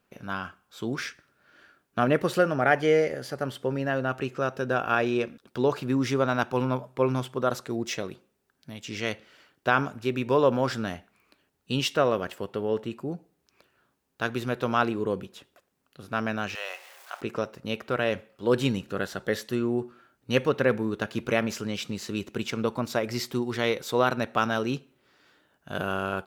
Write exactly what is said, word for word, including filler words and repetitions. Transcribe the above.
na súš. No a v neposlednom rade sa tam spomínajú napríklad teda aj plochy využívané na poľnohospodárske účely. Čiže tam, kde by bolo možné inštalovať fotovoltiku, tak by sme to mali urobiť. To znamená, že napríklad niektoré plodiny, ktoré sa pestujú, nepotrebujú taký priamy slnečný svit, pričom dokonca existujú už aj solárne panely,